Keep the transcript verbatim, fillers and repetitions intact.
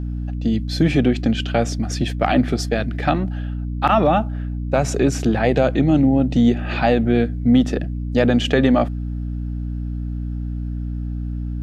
die Psyche durch den Stress massiv beeinflusst werden kann. Aber das ist leider immer nur die halbe Miete. Ja, dann stell dir mal